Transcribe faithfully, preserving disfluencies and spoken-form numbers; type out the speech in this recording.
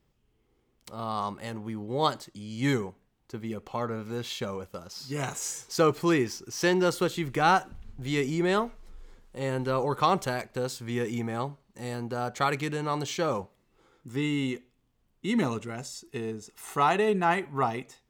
Um, and we want you to be a part of this show with us. Yes. So please send us what you've got via email and uh, or contact us via email and uh, try to get in on the show. The email address is Friday Night Right